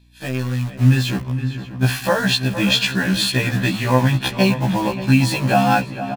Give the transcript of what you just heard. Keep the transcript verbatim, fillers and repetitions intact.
failing miserably. The first of these truths stated that you're incapable of pleasing God